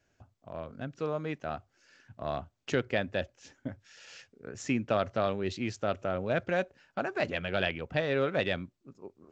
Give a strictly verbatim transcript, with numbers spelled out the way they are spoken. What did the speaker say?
a nem tudom mit, a, a csökkentett színtartalmú és íztartalmú epret, hanem vegyen meg a legjobb helyről, vegyen